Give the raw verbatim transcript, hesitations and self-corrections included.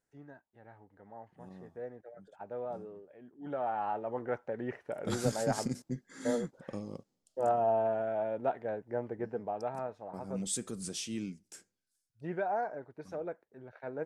سينا يا لهوي! اتجمّعوا في ماتش آه. تاني طبعًا العداوة إمم. ال الأولى على مَجرى التاريخ تقريبًا أي حد آه. فلأ كانت جامدة جدًا بعدها آه، صراحةً موسيقى The Shield. دي بقى أنا كنت لسه إمم. هاقول لك اللي خلّاني